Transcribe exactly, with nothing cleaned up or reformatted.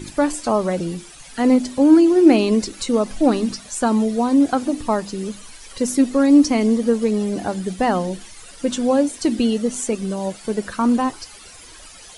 expressed already, and it only remained to appoint some one of the party to superintend the ringing of the bell, which was to be the signal for the combat